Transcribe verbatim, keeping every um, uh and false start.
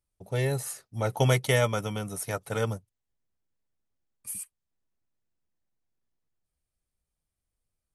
Não conheço. Mas como é que é, mais ou menos assim, a trama?